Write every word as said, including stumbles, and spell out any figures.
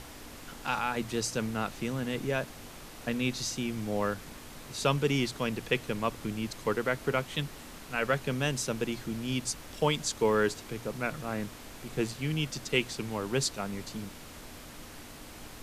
I just am not feeling it yet. I need to see more. Somebody is going to pick him up who needs quarterback production, and I recommend somebody who needs point scorers to pick up Matt Ryan, because you need to take some more risk on your team.